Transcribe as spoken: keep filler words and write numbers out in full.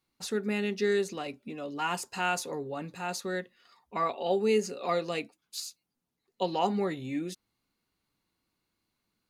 password managers like, you know, LastPass or one Password are always are like s- a lot more used